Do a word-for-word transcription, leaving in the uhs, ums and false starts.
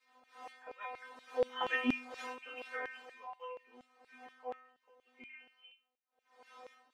However, Hamidi was transferred to a hospital due to heart palpitations.